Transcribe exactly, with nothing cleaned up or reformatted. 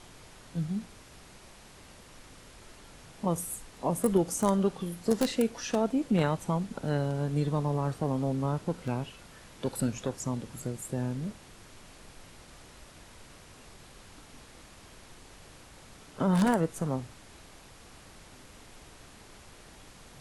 Hı hı. As aslında doksan dokuzda da şey kuşağı değil mi ya tam? Ee, Nirvanalar falan onlar popüler. doksan üç doksan dokuz arası yani. Aha, evet tamam.